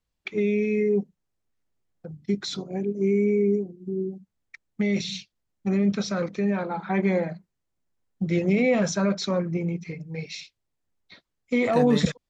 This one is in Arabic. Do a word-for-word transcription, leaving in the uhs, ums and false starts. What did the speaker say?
اوكي، اديك سؤال ايه؟ ماشي، ما دام انت سألتني على حاجة دينية، هسألك سؤال ديني تاني. ماشي. ايه أول تمام. سورة